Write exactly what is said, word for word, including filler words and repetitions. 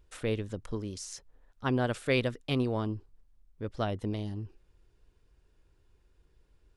"Afraid of the police? I'm not afraid of anyone," replied the man.